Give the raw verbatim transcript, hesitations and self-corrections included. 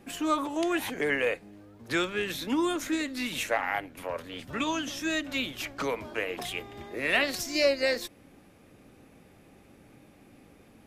zur Großhülle. Du bist nur für dich verantwortlich. Bloß für dich, Kumpelchen. Lass dir das